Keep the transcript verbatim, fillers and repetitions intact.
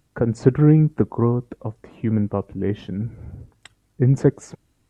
Considering the growth of the human population, insects